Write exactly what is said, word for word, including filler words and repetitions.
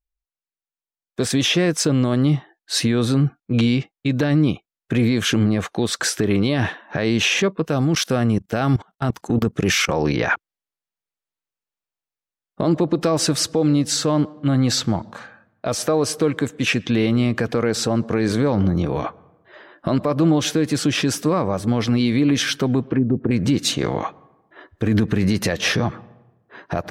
Посвящается Нонни, Сьюзен, Ги и Дани, привившим мне вкус к старине, а еще потому, что они там, откуда пришел я. Он попытался вспомнить сон, но не смог. Осталось только впечатление, которое сон произвел на него. Он подумал, что эти существа, возможно, явились, чтобы предупредить его. Предупредить о чем?